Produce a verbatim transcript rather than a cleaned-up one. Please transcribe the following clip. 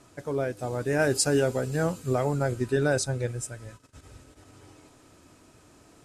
Karakola eta barea etsaiak baino lagunak direla esan genezake.